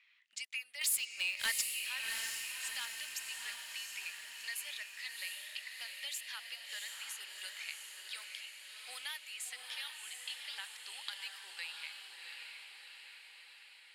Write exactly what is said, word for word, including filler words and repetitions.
ਜਤਿੰਦਰ ਸਿੰਘ ਨੇ ਅੱਜ ਕਿਹਾ ਕਿ ਸਟਾਰਟਅਪਸ ਦੀ ਪ੍ਰਗਤੀ ਤੇ ਨਜ਼ਰ ਰੱਖਣ ਲਈ ਇੱਕ ਤੰਤਰ ਸਥਾਪਿਤ ਕਰਨ ਦੀ ਜ਼ਰੂਰਤ ਹੈ ਕਿਉਂਕਿ ਉਹਨਾਂ ਦੀ ਸੰਖਿਆ ਹੁਣ ਇੱਕ ਲੱਖ ਤੋਂ ਅਧਿਕ ਹੋ ਗਈ ਹੈ।